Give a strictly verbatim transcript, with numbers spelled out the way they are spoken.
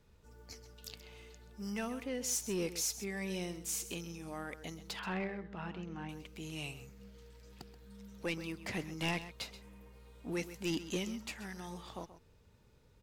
Notice the experience in your entire body-mind being when you connect with the internal home